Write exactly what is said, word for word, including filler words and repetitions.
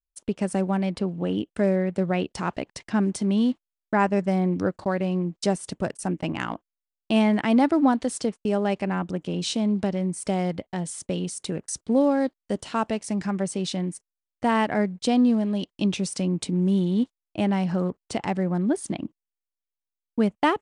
because I wanted to wait for the right topic to come to me rather than recording just to put something out. And I never want this to feel like an obligation, but instead a space to explore the topics and conversations that are genuinely interesting to me, and I hope to everyone listening. With that